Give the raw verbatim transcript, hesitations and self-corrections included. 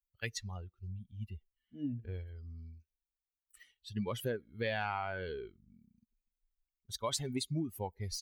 rigtig meget økonomi i det. Mm. Øhm, så det må også være, være, man skal også have en vis mod for at kan